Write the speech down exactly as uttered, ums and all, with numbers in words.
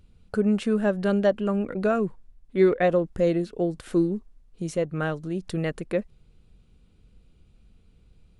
"Couldn't you have done that long ago, you addle-pated old fool?" he said mildly to Netteke.